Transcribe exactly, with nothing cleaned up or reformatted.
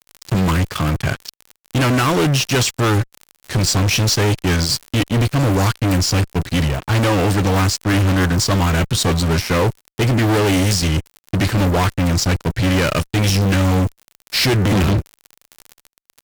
to my context. You know, knowledge just for consumption's sake is, you, you become a walking encyclopedia. I know over the last three hundred and some odd episodes of the show, it can be really easy to become a walking encyclopedia of things you know should be done.